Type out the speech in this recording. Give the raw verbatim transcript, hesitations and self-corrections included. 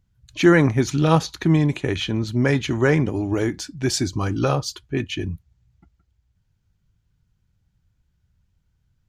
During his last communications, Major Raynal wrote, "This is my last pigeon".